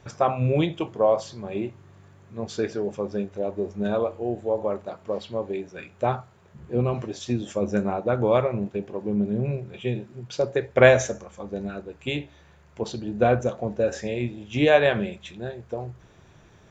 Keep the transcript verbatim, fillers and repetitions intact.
está muito próxima aí. Não sei se eu vou fazer entradas nela ou vou aguardar a próxima vez aí, tá? Eu não preciso fazer nada agora, não tem problema nenhum. A gente não precisa ter pressa para fazer nada aqui. Possibilidades acontecem aí diariamente, né? Então,